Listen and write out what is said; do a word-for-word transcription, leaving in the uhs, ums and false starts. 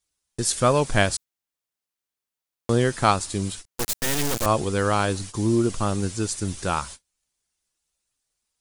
His fellow passengers in familiar costumes were standing about with their eyes glued upon the distant dock.